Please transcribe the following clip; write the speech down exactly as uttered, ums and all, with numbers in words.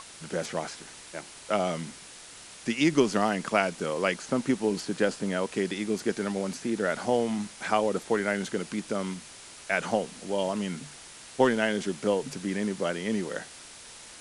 the best roster. Yeah. Um, the Eagles are ironclad, though. Like, some people are suggesting, okay, the Eagles get the number one seed or at home. How are the forty-niners going to beat them at home? Well, I mean, forty-niners are built to beat anybody anywhere.